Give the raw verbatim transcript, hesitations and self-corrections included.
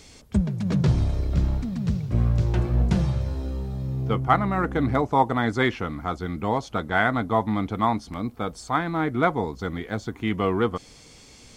The Pan American Health Organization has endorsed a Guyana government announcement that cyanide levels in the Essequibo River